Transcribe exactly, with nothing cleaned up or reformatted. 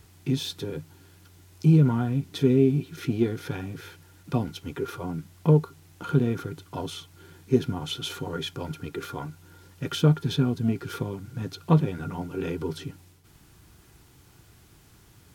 is de E M I twee vier vijf bandmicrofoon. Ook geleverd als His Master's Voice bandmicrofoon. Exact dezelfde microfoon met alleen een ander labeltje.